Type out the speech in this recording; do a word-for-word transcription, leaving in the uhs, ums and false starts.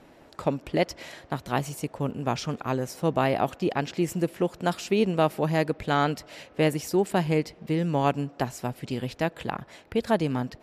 komplett. Nach dreißig Sekunden war schon alles vorbei. Auch die anschließende Flucht nach Schweden war vorher geplant. Wer sich so verhält, will morden. Das war für die Richter klar. Petra Demand